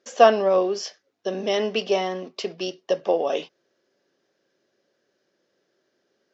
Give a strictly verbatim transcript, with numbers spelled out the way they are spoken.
The sun rose, the men began to beat the boy.